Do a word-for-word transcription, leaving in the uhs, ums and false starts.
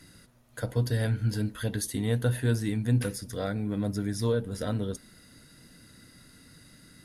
Kaputte Hemden sind prädestiniert dafür, sie im Winter zu tragen, wenn man sowieso etwas anderes